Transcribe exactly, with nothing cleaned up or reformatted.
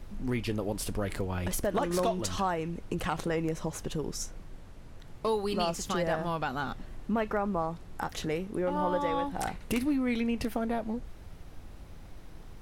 region that wants to break away. I spent like a long Scotland. time in Catalonia's hospitals. Oh, we need to find year. out more about that. My grandma, actually. We were on Aww. holiday with her. Did we really need to find out more?